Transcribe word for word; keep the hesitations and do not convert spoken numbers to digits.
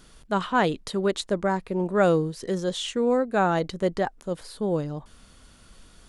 The height to which the bracken grows is a sure guide to the depth of soil.